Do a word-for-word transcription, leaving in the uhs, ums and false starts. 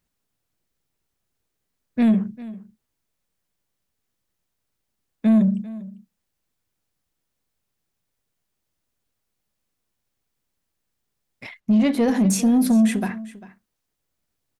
嗯嗯嗯嗯你是觉得很轻松是吧？